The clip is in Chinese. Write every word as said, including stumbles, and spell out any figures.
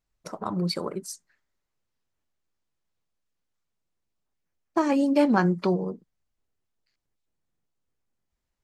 到目前为止，大一应该蛮多的。